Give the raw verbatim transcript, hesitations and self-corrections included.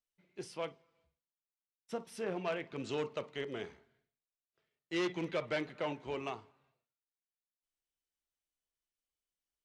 इस वक्त सबसे हमारे कमजोर तबके में है। एक उनका बैंक अकाउंट खोलना,